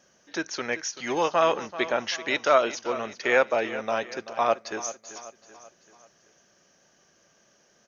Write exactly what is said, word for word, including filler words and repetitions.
Zunächst Jura und begann später als Volontär bei United Artists.